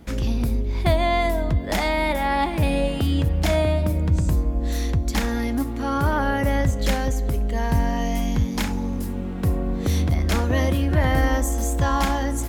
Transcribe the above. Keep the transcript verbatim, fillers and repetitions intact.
Can't help that I hate this. Time apart has just begun, and already restless thoughts